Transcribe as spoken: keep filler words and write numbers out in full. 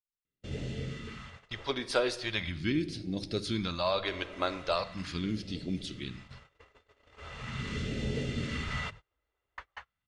Die Polizei ist weder gewillt, noch dazu in der Lage, mit meinen Daten vernünftig umzugehen.